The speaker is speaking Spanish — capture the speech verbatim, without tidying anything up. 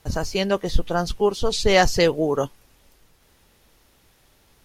haciendo que su transcurso sea seguro.